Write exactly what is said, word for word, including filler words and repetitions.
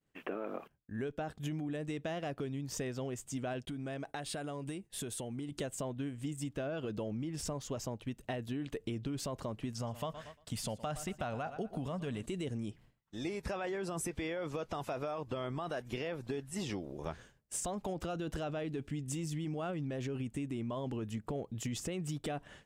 visiteurs. Le parc du Moulin des Pères a connu une saison estivale tout de même achalandée. Ce sont mille quatre cent deux visiteurs, dont mille cent soixante-huit adultes et deux cent trente-huit enfants, qui sont passés par là au courant de l'été dernier. Les travailleuses en C P E votent en faveur d'un mandat de grève de dix jours. Sans contrat de travail depuis dix-huit mois, une majorité des membres du, con, du syndicat